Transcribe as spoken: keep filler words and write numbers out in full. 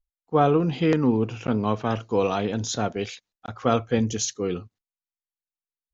Gwelwn hen ŵr rhyngof ar golau yn sefyll ac fel pe'n disgwyl.